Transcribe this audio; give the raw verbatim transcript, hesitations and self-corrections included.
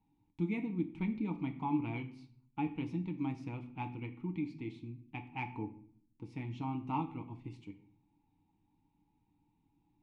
Together with twenty of my comrades, I presented myself at the recruiting station at A C O, the Saint Jean d'Acre of history.